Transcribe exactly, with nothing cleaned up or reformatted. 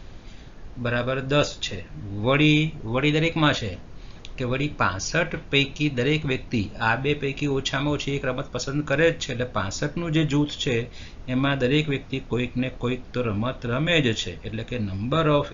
बराबर दस है। वड़ी वड़ी दरेक में है कि वड़ी पांसठ पैकी दरेक व्यक्ति आ बे पैकी ओछामां ओછી एक रमत पसंद करे ज छे। एटले पांसठ नुं जे जूथ छे एमां दरेक व्यक्ति कोईक ने कोईक तो रमत रमे ज छे। एटले के नंबर ऑफ